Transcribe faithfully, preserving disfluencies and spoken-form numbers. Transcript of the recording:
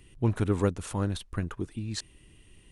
One could have read the finest print with ease.